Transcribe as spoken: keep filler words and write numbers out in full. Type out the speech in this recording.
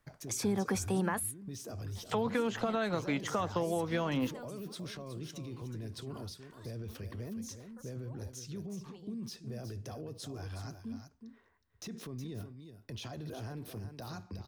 収録しています。東京歯科大学市川総合病院。Tipp von mir, entscheidet anhand von Daten,